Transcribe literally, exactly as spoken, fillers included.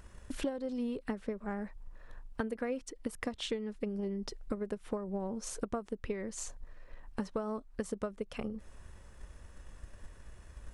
Fleur-de-lis everywhere, and the great escutcheon of England over the four walls above the piers, as well as above the king.